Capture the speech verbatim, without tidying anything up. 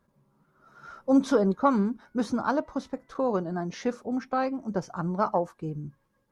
Um zu entkommen, müssen alle Prospektoren in ein Schiff umsteigen und das andere aufgeben.